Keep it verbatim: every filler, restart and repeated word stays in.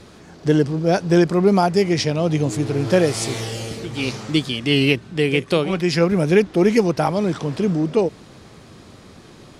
delle, delle problematiche che c'erano di conflitto di interessi. Di chi? Di chi? Dei, dei rettori? Come dicevo prima, dei rettori che votavano il contributo